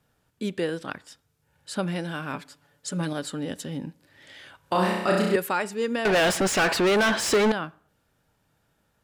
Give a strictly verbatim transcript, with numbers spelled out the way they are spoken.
i badedragt, som han har haft, som han returnerer til hende. Og, og de bliver faktisk ved med at være sådan en slags venner senere.